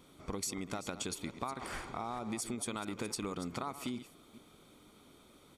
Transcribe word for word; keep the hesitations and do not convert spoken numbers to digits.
proximitatea acestui parc, a disfuncționalităților în trafic,